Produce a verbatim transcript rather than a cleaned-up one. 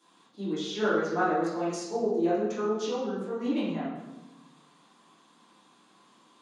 He was sure his mother was going to scold the other turtle children for leaving him.